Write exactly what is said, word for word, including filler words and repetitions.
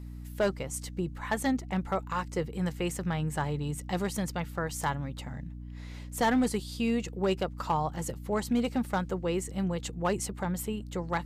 focus to be present and proactive in the face of my anxieties ever since my first Saturn return. Saturn was a huge wake-up call as it forced me to confront the ways in which white supremacy directly